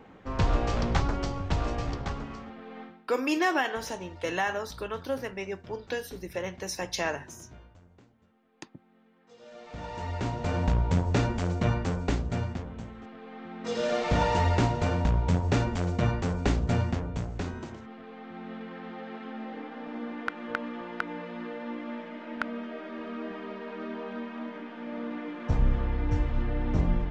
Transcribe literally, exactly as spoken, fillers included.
Combina vanos adintelados con otros de medio punto en sus diferentes fachadas.